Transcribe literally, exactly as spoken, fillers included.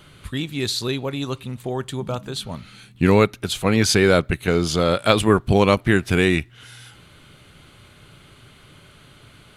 previously. What are you looking forward to about this one? You know what? It's funny you say that because uh, as we were pulling up here today,